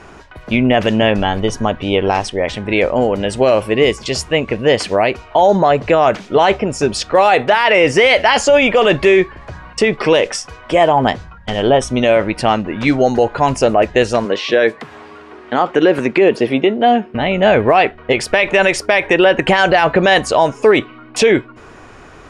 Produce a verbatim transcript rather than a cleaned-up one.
You never know, man. This might be your last reaction video. Oh, and as well, if it is, just think of this, right? Oh my god. Like and subscribe. That is it. That's all you gotta do. Two clicks. Get on it. And it lets me know every time that you want more content like this on the show. And I'll deliver the goods. If you didn't know, now you know. Right. Expect the unexpected. Let the countdown commence on three, two,